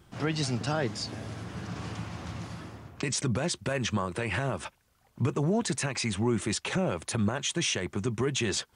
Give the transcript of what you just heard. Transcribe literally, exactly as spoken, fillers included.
Bridges and tides. It's the best benchmark they have. But the water taxi's roof is curved to match the shape of the bridges.